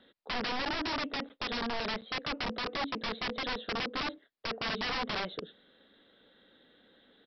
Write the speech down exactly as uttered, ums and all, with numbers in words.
Combinant modalitats de remuneració que comporten situacions irresolubles de col·lisió d'interessos.